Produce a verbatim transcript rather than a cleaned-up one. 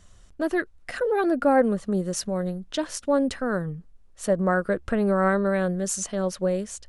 "Mother, come round the garden with me this morning, just one turn," said Margaret, putting her arm around Missus Hale's waist.